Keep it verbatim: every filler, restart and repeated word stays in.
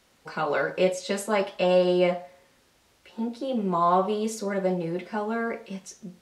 color. It's just like a pinky mauve-y sort of a nude color. It's